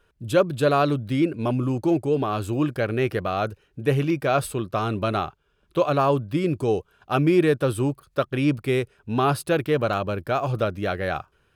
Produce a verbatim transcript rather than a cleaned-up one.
جب جلال الدین مملوکوں کو معزول کرنے کے بعد دہلی کا سلطان بنا تو علاؤ الدین کو امیر تزوک تقریب کے ماسٹر کے برابر کا عہدہ دیا گیا۔